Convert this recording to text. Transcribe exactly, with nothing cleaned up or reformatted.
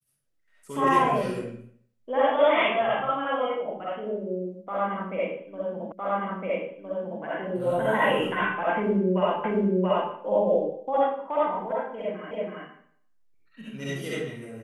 ใช่แล้วแล้วไหนจะแบบต้องมาโรยผงปลาทูตอนทำเสร็จโรยผงตอนทำเสร็จโรยผงปลาทูแล้วก็ใส่ตับปลาทูแบบทูแบบโอ้โหโคตรโคตรของโคตรเค็มอ่ะเค็มอ่ะเน้นเค็มอย่างเดียว